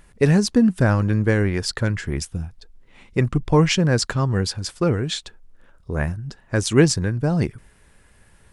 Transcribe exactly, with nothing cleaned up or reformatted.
It has been found in various countries that, in proportion as commerce has flourished, land has risen in value.